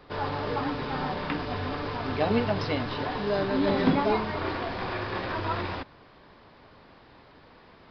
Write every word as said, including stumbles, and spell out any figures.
Gamit ang sensya.